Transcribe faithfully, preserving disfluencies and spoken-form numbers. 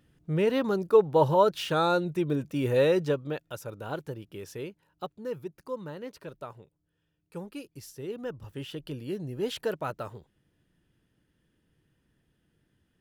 मेरे मन को बहुत शांति मिलती है जब मैं असरदार तरीके से अपने वित्त को मैनेज करता हूँ, क्योंकि इससे मैं भविष्य के लिए निवेश कर पाता हूँ।